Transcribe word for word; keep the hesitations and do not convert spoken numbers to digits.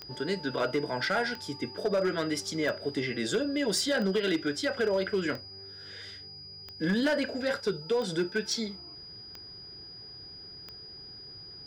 contenait de, des branchages qui étaient probablement destinés à protéger les œufs, mais aussi à nourrir les petits après leur éclosion. La découverte d'os de petits